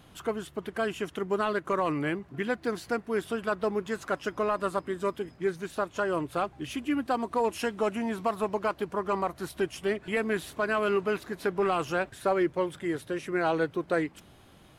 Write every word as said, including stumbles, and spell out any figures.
Piotrkowie spotykali się w Trybunale Koronnym. Biletem wstępu jest coś dla Domu Dziecka, czekolada za pięć złotych jest wystarczająca. Siedzimy tam około trzech godzin, jest bardzo bogaty program artystyczny. Jemy wspaniałe lubelskie cebularze. Z całej Polski jesteśmy, ale tutaj